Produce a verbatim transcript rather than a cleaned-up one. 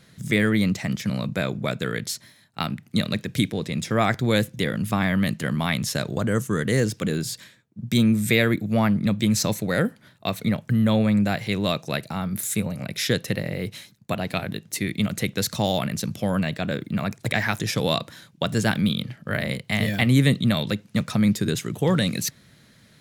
very intentional about whether it's, um, you know, like the people they interact with, their environment, their mindset, whatever it is, but it is being very, one, you know, being self-aware of, you know, knowing that, hey, look, like I'm feeling like shit today, but I got to, you know, take this call and it's important. I got to, you know, like, like I have to show up. What does that mean? Right. And, yeah. and even, you know, like, you know, coming to this recording, it's